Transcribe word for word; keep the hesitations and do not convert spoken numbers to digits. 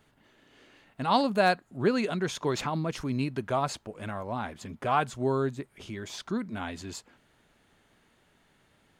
And all of that really underscores how much we need the gospel in our lives. And God's word here scrutinizes